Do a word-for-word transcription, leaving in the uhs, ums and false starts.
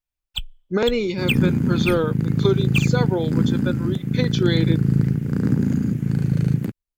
Many have been preserved, including several which have been repatriated.